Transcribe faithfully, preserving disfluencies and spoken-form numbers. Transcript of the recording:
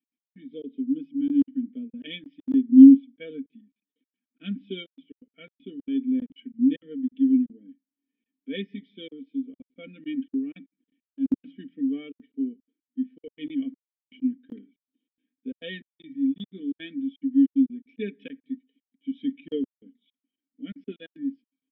results of mismanagement by the A N C-led municipalities. Unserviced or unsurveyed land should never be given away. Basic services are fundamental rights and must be provided for before any operation occurs. The A N C's illegal land distribution is a clear tactic to secure votes. Once the land is